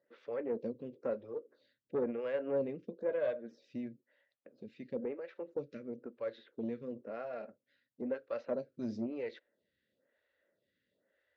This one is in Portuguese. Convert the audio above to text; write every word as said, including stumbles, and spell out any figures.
fone, até o computador, pô, não é, não é nem um pouco agradável esse fio. Tu fica bem mais confortável, tu pode, tipo, levantar, ir na, passar na cozinha, tipo,